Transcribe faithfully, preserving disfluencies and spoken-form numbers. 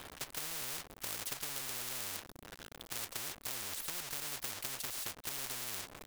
బాధ్యత ఉన్నందువల్ల నాకు ఆ వస్తువు ధరను తగ్గించే శక్తి లేదని